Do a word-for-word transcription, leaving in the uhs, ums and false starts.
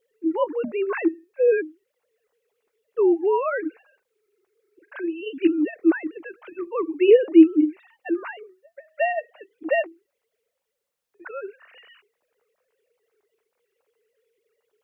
What would be my first award? Creating my little building and my best, best good.